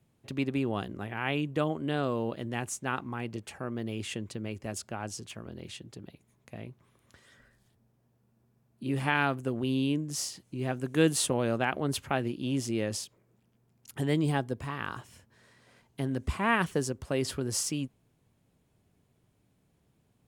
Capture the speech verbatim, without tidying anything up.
to be the B one. Like, I don't know, and that's not my determination to make. That's God's determination to make, okay? You have the weeds, you have the good soil. That one's probably the easiest. And then you have the path. And the path is a place where the seed